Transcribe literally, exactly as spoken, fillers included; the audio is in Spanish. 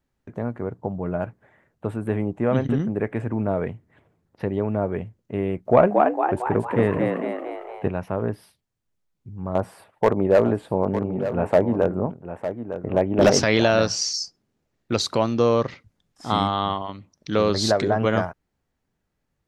que tenga que ver con volar. Entonces, definitivamente Ujú. tendría que ser un ave. Sería un ave. Eh, ¿cuál? Pues creo que de las aves más formidables son las águilas, ¿no? El águila Las mexicana. águilas, los cóndor, Sí, ah, el los águila que, bueno, blanca.